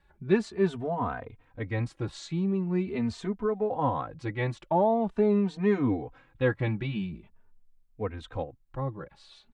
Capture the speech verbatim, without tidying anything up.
This is why, against the seemingly insuperable odds, against all things new, there can be what is called progress.